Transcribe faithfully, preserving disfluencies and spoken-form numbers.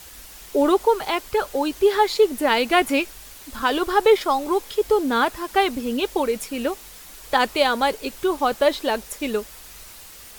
ওরকম একটা ঐতিহাসিক জায়গা যে ভালোভাবে সংরক্ষিত না থাকায় ভেঙে পড়েছিল, তাতে আমার একটু হতাশ লাগছিল।